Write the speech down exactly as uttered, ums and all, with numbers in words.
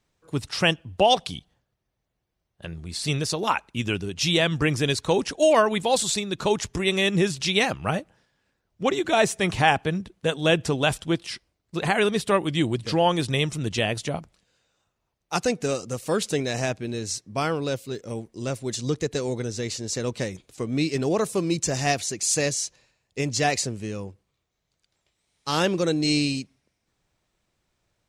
with Trent Baalke. And we've seen this a lot. Either the G M brings in his coach, or we've also seen the coach bring in his G M, right? What do you guys think happened that led to Leftwich? Harry, let me start with you. Withdrawing his name from the Jags job? I think the the first thing that happened is Byron Leftwich, uh, Leftwich looked at the organization and said, okay, for me, in order for me to have success in Jacksonville, I'm going to need